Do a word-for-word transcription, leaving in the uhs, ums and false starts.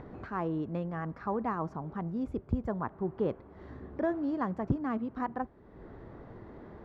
ไทยในงานเค้าท์ดาวน์ สองพันยี่สิบ ที่จังหวัดภูเก็ตเรื่องนี้หลังจากที่นายพิพัฒน์